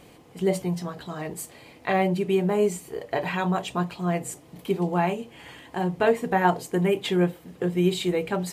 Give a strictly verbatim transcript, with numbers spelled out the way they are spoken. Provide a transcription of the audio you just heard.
is listening to my clients, and you'd be amazed at how much my clients give away, uh, both about the nature of, of the issue they come to